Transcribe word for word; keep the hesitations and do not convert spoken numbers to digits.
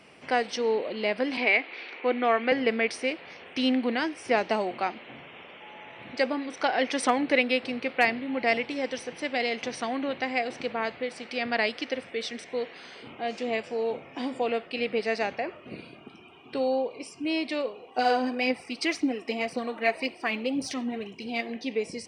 का जो लेवल है वो नॉर्मल लिमिट से तीन गुना ज़्यादा होगा। जब हम उसका अल्ट्रासाउंड करेंगे, क्योंकि प्राइमरी मोडालिटी है तो सबसे पहले अल्ट्रासाउंड होता है, उसके बाद फिर सी टी एम आर आई की तरफ पेशेंट्स को जो है वो फॉलोअप के लिए भेजा जाता है। तो इसमें जो हमें फ़ीचर्स मिलते हैं, सोनोग्राफिक फाइंडिंग्स जो हमें मिलती हैं, उनकी बेसिस